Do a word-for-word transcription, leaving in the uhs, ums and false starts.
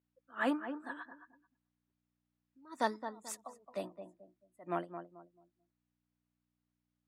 I know that. Mother loves old things, said Molly.